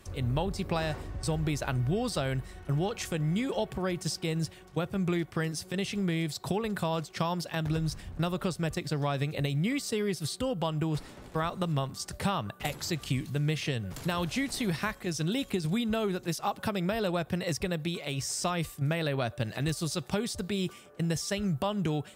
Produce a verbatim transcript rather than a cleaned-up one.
in multiplayer, zombies, and Warzone, and watch for new operator skins, weapon blueprints, finishing moves, calling cards, charms, emblems, and other cosmetics arriving in a new series of store bundles throughout the months to come. Execute the mission. Now, due to hackers and leakers, we know that this upcoming melee weapon is going to be a Scythe melee weapon, and this was supposed to be in the same bundle